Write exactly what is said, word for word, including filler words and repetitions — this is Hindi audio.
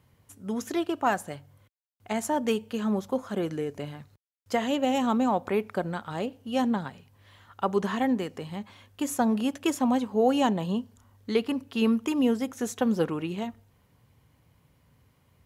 दूसरे के पास है, ऐसा देख के हम उसको खरीद लेते हैं, चाहे वह हमें ऑपरेट करना आए या ना आए। अब उदाहरण देते हैं कि संगीत की समझ हो या नहीं, लेकिन कीमती म्यूज़िक सिस्टम ज़रूरी है।